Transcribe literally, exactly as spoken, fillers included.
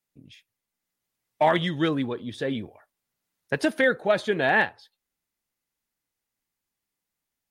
Are you really what you say you are? That's a fair question to ask.